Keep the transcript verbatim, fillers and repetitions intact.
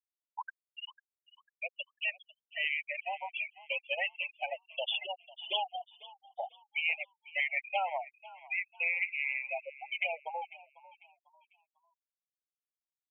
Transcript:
regresaba desde la República de Colombia.